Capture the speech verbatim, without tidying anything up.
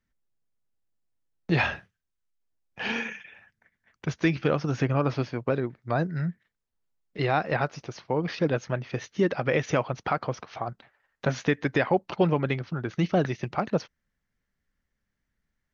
Ja, das denke ich mir auch so, das ist ja genau das, was wir beide meinten. Ja, er hat sich das vorgestellt, er hat es manifestiert, aber er ist ja auch ans Parkhaus gefahren. Das ist der, der, der Hauptgrund, warum er den gefunden hat. Das ist nicht, weil er sich den Parkplatz